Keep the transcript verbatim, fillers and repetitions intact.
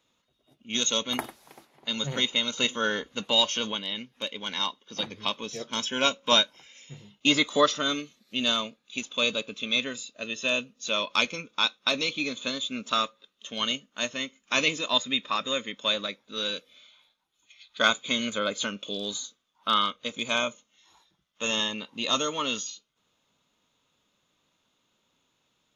U S Open, and was mm-hmm. pretty famously for the ball should have went in, but it went out because like the mm-hmm. cup was yep. kind of screwed up. But mm-hmm. easy course for him. You know, he's played like the two majors, as we said. So I can, I, I think he can finish in the top twenty. I think. I think he'll also be popular if you play like the DraftKings or like certain pools. Uh, if you have. But then the other one is